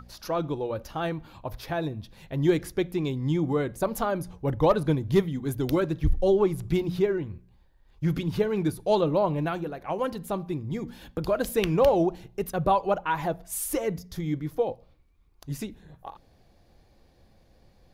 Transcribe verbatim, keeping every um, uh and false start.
struggle or a time of challenge and you're expecting a new word, sometimes what God is going to give you is the word that you've always been hearing. You've been hearing this all along and now you're like, I wanted something new. But God is saying, no, it's about what I have said to you before. You see, uh,